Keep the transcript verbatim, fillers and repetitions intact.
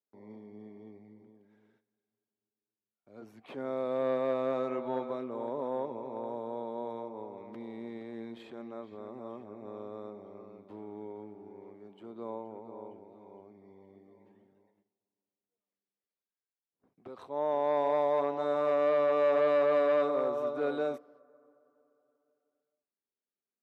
از کرب و بلا می شنوم بوی جدایی، بخوان از دل